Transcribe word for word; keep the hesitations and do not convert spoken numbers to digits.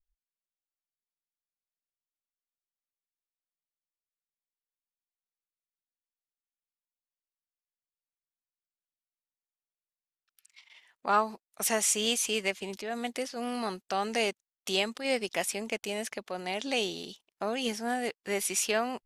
Wow, o sea, sí, sí, definitivamente es un montón de tiempo y dedicación que tienes que ponerle y, oh, y es una de- decisión